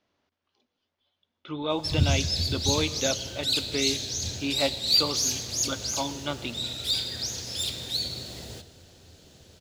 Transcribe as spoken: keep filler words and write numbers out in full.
Throughout the night the boy dug at the place he had chosen but found nothing.